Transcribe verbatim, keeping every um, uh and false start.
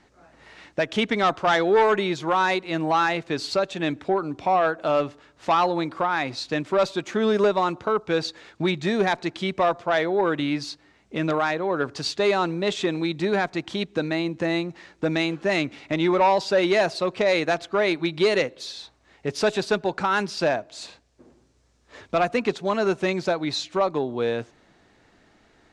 That keeping our priorities right in life is such an important part of following Christ. And for us to truly live on purpose, we do have to keep our priorities in the right order. To stay on mission, we do have to keep the main thing the main thing. And you would all say, yes, okay, that's great, we get it. It's such a simple concept. But I think it's one of the things that we struggle with